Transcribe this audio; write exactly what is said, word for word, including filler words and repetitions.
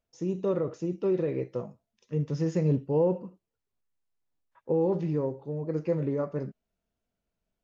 Rockcito, rockcito y reggaetón. Entonces en el pop, obvio, ¿cómo crees que me lo iba a perder?